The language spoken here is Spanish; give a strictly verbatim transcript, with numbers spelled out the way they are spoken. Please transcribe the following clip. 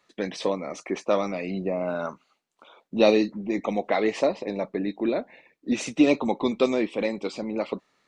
personas que estaban ahí ya, ya de, de como cabezas en la película, y sí tiene como que un tono diferente. O sea, a mí la